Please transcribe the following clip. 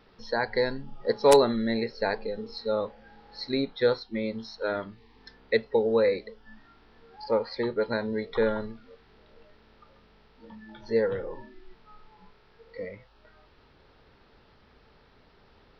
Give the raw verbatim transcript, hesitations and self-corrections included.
second. It's all in milliseconds, so sleep just means um, it will wait. So sleep and then return zero. Okay.